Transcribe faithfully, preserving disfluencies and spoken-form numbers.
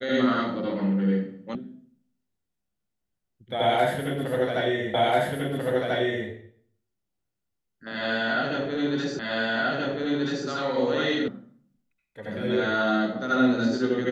معاك طبعا أمال إيه؟ انت اخر فيلم اتفرجت عليه انت اخر فيلم اتفرجت عليه آه، آخر فيلم لسه آه، آخر فيلم لسه سامعه قريب كان كان فيلم ايه؟ آه، كنت أنا منزله